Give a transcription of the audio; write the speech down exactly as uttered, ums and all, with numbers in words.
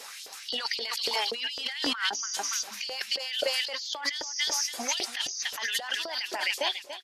lo que les tocó vivir, además de ver, ver personas muertas a lo largo de la carretera.